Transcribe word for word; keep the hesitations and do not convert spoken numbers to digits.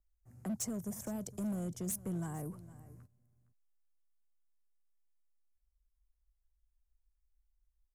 until the thread emerges below.